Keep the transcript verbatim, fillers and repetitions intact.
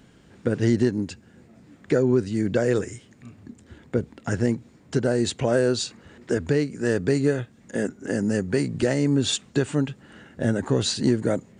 but he didn't go with you daily. But I think today's players, they're big, they're bigger, and, and their big game is different. And of course, you've got